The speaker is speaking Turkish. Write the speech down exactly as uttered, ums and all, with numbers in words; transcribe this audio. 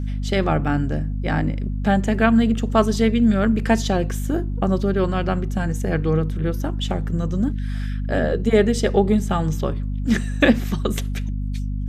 şey var bende. Yani Pentagram'la ilgili çok fazla şey bilmiyorum. Birkaç şarkısı. Anatolia onlardan bir tanesi, eğer doğru hatırlıyorsam şarkının adını. Ee, diğeri de şey O Gün Sanlısoy. Fazla